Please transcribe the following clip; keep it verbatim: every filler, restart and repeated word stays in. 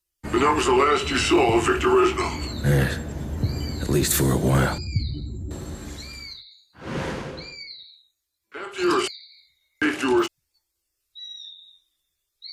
And that was the last you saw of Victor Reznov. Yeah, at least for a while. After your